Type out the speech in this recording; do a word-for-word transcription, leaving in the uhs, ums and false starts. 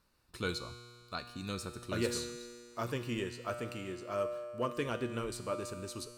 closer. Like, he knows how to close uh, yes. films. I think he is. I think he is. Uh, one thing I did notice about this, and this was